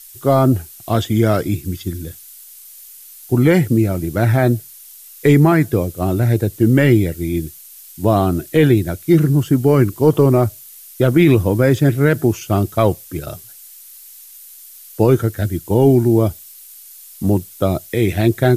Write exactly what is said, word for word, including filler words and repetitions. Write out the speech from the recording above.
asiaa ihmisille. Kun lehmiä oli vähän, ei maitoakaan lähetetty meijeriin, vaan Elina kirnusi voin kotona ja Vilho vei sen repussaan kauppiaalle. Poika kävi koulua, mutta ei hänkään